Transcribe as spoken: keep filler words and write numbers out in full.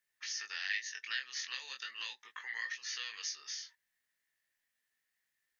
subsidized at levels lower than local commercial services.